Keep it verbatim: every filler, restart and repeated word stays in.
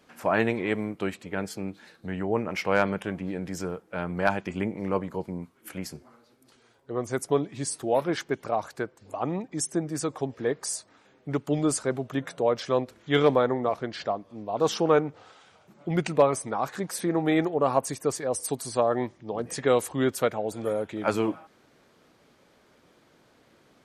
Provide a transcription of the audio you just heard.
Vor allen Dingen eben durch die ganzen Millionen an Steuermitteln, die in diese äh, mehrheitlich linken Lobbygruppen fließen. Wenn man es jetzt mal historisch betrachtet, wann ist denn dieser Komplex in der Bundesrepublik Deutschland Ihrer Meinung nach entstanden? War das schon ein unmittelbares Nachkriegsphänomen oder hat sich das erst sozusagen neunziger, frühe zweitausender ergeben? Also